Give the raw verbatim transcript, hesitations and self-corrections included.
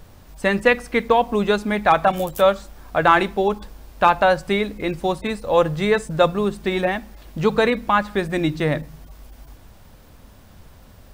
Sensex के top losers में Tata Motors, Adani port, Tata steel, Infosys और जीएसडब्ल्यू स्टील हैं, जो करीब पाँच फीसदी नीचे है।